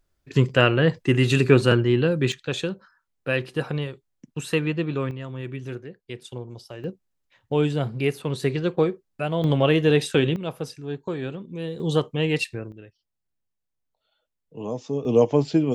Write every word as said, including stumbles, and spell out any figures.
driplinglerle, delicilik özelliğiyle Beşiktaş'ı belki de hani bu seviyede bile oynayamayabilirdi Gedson olmasaydı. O yüzden Gedson'u sekize koyup ben on numarayı direkt söyleyeyim. Rafa Silva'yı koyuyorum ve uzatmaya geçmiyorum direkt. Rafa, Rafa Silva